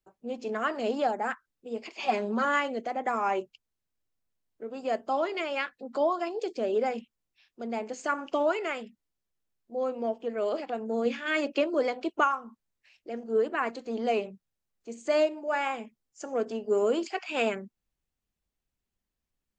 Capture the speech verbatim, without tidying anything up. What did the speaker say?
như chị nói nãy giờ đó, bây giờ khách hàng mai người ta đã đòi rồi, bây giờ tối nay á cố gắng cho chị đây, mình làm cho xong tối nay mười một giờ rưỡi hoặc là mười hai giờ kém mười lăm cái bon, làm gửi bài cho chị liền, chị xem qua xong rồi chị gửi khách hàng.